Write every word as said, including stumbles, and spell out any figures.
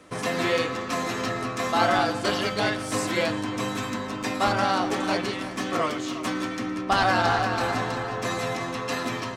Дверь, пора зажигать свет, пора уходить прочь, пора.